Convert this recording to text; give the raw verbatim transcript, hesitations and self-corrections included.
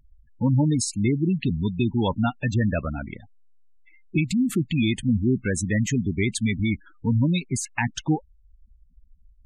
उन्होंने स्लेवरी के मुद्दे को अपना एजेंडा बना लिया। अठारह सौ अट्ठावन में हुए प्रेसिडेंशियल डिबेट्स में भी उन्होंने इस एक्ट को